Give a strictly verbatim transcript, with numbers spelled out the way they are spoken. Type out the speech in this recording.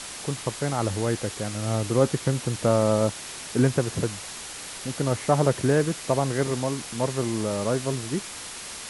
كنت حرفيا على هوايتك. يعني انا دلوقتي فهمت انت اللي انت بتحبه. ممكن اشرح لك لعبة طبعا غير مال- مارفل رايفلز دي.